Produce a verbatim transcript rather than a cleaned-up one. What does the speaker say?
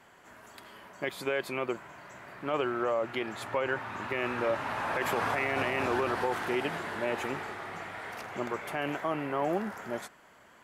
Next to that's another another uh, gated spider. Again, the actual pan and the lid are both gated, matching. Number ten, unknown. Next.